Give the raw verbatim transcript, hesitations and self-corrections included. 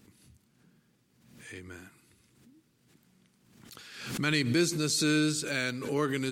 Amen. Many businesses and organizations